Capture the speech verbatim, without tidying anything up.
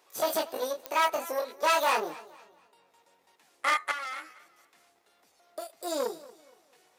Cecetri, Tratesul, Gagani. A A I I